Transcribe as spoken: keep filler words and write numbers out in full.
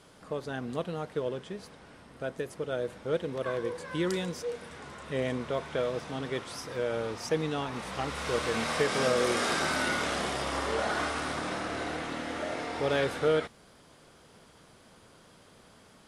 Because I'm not an archaeologist, but that's what I've heard and what I've experienced. In Doctor Osmanagic's uh, seminar in Frankfurt in February, what I've heard